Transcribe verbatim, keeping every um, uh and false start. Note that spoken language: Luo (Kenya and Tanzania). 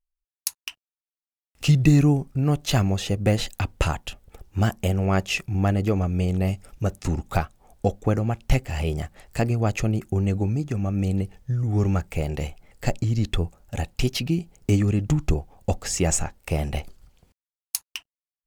Kidero nochamo Shebesh apat. Ma en wach mane joma mine mathurka okwedo matek ahinya ka giwacho ni onego mi joma mine luor makende ka irito ratichgi e yore duto ok siasa kende.